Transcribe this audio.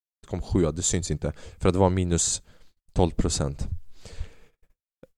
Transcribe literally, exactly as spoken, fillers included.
kom sju, det syns inte för att det var minus tolv procent.